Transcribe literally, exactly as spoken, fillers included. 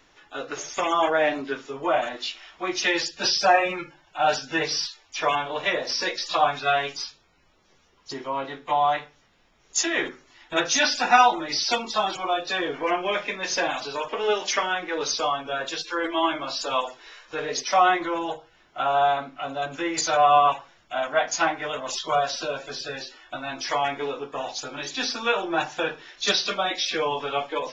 at the far end of the wedge, which is the same as this triangle here, six times eight divided by two. Now, just to help me, sometimes what I do when I'm working this out is I'll put a little triangular sign there just to remind myself that it's triangle, um, and then these are uh, rectangular or square surfaces, and then triangle at the bottom. And it's just a little method just to make sure that I've got